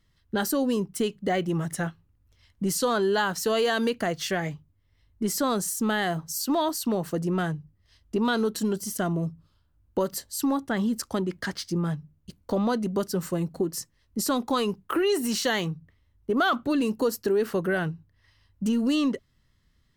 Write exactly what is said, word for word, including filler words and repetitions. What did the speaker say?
Na so wind take die the matter. The son laugh, say, oya, make I try. The son smile, small, small for the man. The man not to notice am o, but small time heat come dey catch the man. He comot the button for him coat. The sun come increase the shine. The man pull him coat away for ground. The wind